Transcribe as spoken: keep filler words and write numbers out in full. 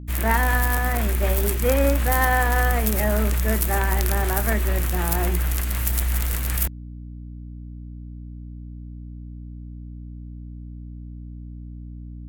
Bye, Daisy, bye. Oh, goodbye, my lover, goodbye.